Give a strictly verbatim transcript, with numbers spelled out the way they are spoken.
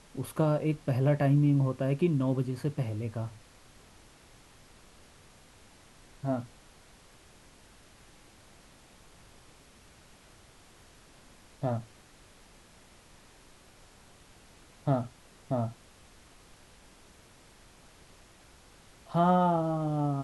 उसका एक पहला टाइमिंग होता है कि नौ बजे से पहले का। हाँ। हाँ। हाँ। हाँ। हाँ।